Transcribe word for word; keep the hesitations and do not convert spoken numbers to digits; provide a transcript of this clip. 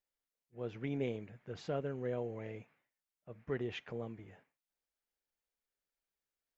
was renamed the Southern Railway of British Columbia.